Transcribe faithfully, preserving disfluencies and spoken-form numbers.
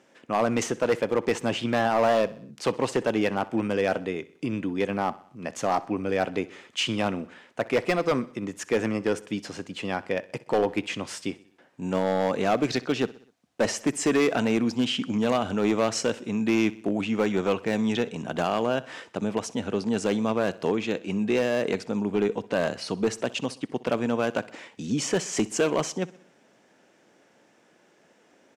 No ale my se tady v Evropě snažíme, ale co prostě tady jedna a půl miliardy Indů, jedna necelá půl miliardy Číňanů. Tak jak je na tom indické zemědělství, co se týče nějaké ekologičnosti? No, já bych řekl, že pesticidy a nejrůznější umělá hnojiva se v Indii používají ve velké míře i nadále. Tam je vlastně hrozně zajímavé to, že Indie, jak jsme mluvili o té soběstačnosti potravinové, tak jí se sice vlastně